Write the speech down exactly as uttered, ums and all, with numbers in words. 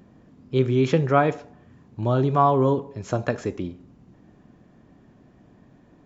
Aviation Drive Merlimau Road and Suntec City